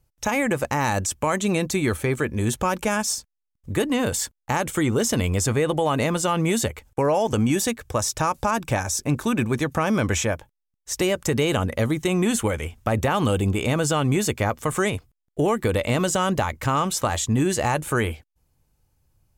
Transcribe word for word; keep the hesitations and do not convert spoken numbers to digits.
Tired of ads barging into your favorite news podcasts? Good news. Ad-free listening is available on Amazon Music for all the music plus top podcasts included with your Prime membership. Stay up to date on everything newsworthy by downloading the Amazon Music app for free or go to amazon.com slash news ad free.